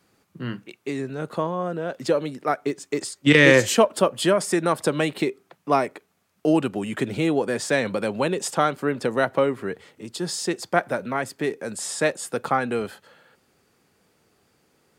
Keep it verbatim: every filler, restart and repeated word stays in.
mm. in the corner. Do you know what I mean? Like it's it's yeah. it's chopped up just enough to make it like audible. You can hear what they're saying, but then when it's time for him to rap over it, it just sits back that nice bit and sets the kind of